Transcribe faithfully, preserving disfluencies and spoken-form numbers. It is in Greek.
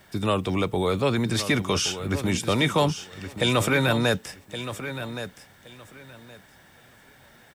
Την ώρα το βλέπω εγώ εδώ. Δημήτρης Κύρκος ρυθμίζει τον ήχο. Ελληνοφρένια τελεία net.